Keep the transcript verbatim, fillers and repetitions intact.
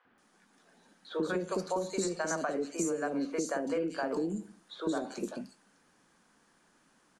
Sus restos fósiles han aparecido en la meseta del Karoo, Sudáfrica.